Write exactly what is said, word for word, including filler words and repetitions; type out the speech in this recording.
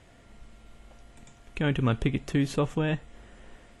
Go into my Picket two software,